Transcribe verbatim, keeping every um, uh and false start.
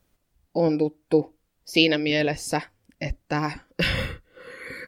on tuttu siinä mielessä, että